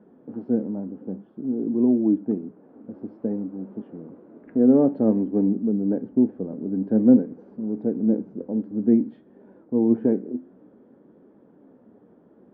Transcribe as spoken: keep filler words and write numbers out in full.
of a certain amount of fish. It will always be a sustainable fishery. Yeah, there are times when, when the nets will fill up within ten minutes, and we'll take the nets onto the beach, or we'll shake